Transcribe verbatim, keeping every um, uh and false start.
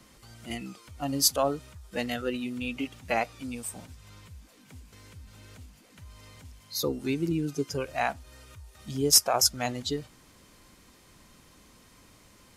and uninstall whenever you need it back in your phone. So we will use the third app, E S Task Manager.